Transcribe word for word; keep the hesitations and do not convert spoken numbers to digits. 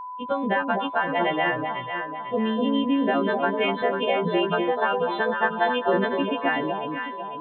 Itong dapat ipag-alala. Humihingi din daw ng pasensya si L J pagkatapos siyang saktan ito ng pisikal.